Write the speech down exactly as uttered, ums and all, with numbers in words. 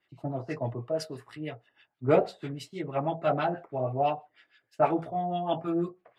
petit condensé qu'on ne peut pas s'offrir. Got, celui-ci est vraiment pas mal pour avoir. Ça reprend un peu